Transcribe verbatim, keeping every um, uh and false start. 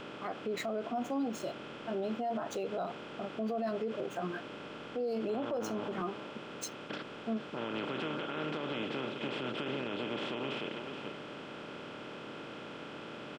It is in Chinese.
啊，可以稍微宽松一些，那明天把这个呃工作量给补上来，所以灵活性非常。嗯。哦，你会这样按照你这就是最近的这个收入水。